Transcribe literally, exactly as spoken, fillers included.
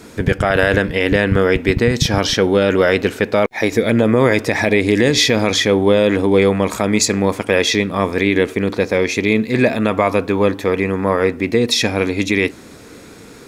سبق العالم إعلان موعد بداية شهر شوال وعيد الفطر، حيث أن موعد تحري هلال شهر شوال هو يوم الخميس الموافق عشرين أفريل ألفين وثلاثة وعشرين، إلا أن بعض الدول تعلن موعد بداية الشهر الهجري